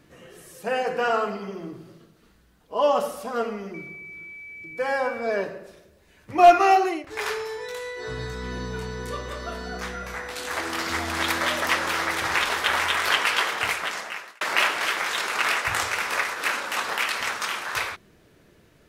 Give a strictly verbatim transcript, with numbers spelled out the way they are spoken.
Szedem, osam, devet, ma molim!